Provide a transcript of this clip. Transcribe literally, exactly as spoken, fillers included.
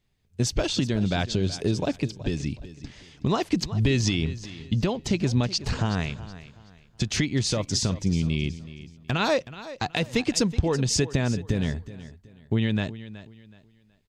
especially during the Bachelors, is life gets busy. When life gets busy, you don't take as much time to treat yourself to something you need. And I, I think it's important to sit down at dinner when you're in that